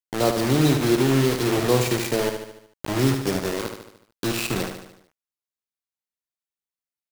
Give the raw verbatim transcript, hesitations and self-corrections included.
Nad nimi wiruje i unosi się michry i śnieg.